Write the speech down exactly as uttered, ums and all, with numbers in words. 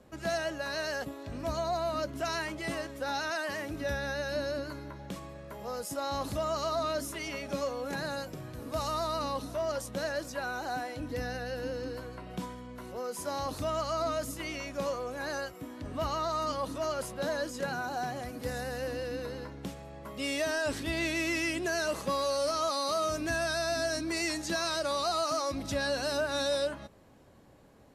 دیخین خانه می جرام کرد